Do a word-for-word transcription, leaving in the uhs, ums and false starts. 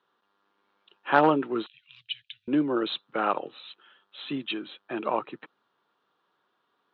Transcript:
Halland was the object of numerous battles, sieges, and occupations.